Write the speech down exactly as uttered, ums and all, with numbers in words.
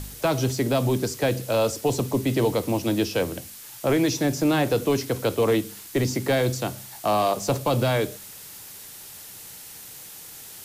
также всегда будет искать э, способ купить его как можно дешевле. Рыночная цена – это точка, в которой пересекаются, э, совпадают